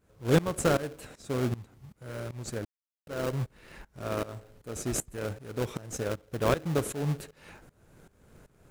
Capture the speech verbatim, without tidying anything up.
Römerzeit sollen äh, musealisiert werden. Äh, das ist ja, ja doch ein sehr bedeutender Fund.